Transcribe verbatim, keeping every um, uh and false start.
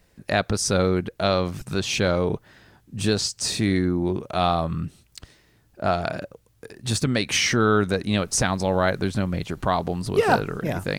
episode of the show just to um, uh, just to make sure that, you know, it sounds all right. There's no major problems with yeah, it or yeah. anything.